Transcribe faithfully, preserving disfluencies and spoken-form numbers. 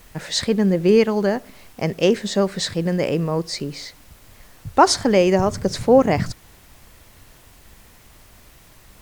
naar verschillende werelden en evenzo verschillende emoties. Pas geleden had ik het voorrecht